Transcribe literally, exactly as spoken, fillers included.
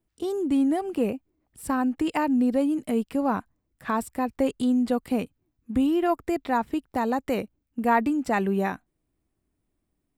ᱤᱧ ᱫᱤᱱᱟᱹᱢ ᱜᱮ ᱥᱟᱱᱛᱤ ᱟᱨ ᱱᱤᱨᱟᱹᱭᱤᱧ ᱟᱹᱭᱠᱟᱹᱣᱟ, ᱠᱷᱟᱥ ᱠᱟᱨᱛᱮ ᱤᱧ ᱡᱚᱠᱷᱮᱡ ᱵᱷᱤᱲ ᱚᱠᱛᱮ ᱴᱨᱟᱯᱷᱤᱠ ᱛᱟᱞᱟᱛᱮ ᱜᱟᱹᱰᱤᱧ ᱪᱟᱹᱞᱩᱭᱟ ᱾